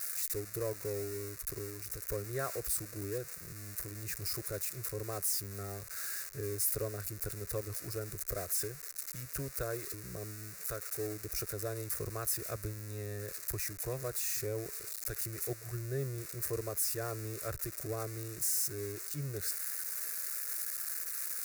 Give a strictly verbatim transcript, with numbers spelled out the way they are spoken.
tą drogą, którą, że tak powiem, ja obsługuję. Powinniśmy szukać informacji na stronach internetowych urzędów pracy i tutaj mam taką do przekazania informację, aby nie posiłkować się takimi ogólnymi informacjami, artykułami z innych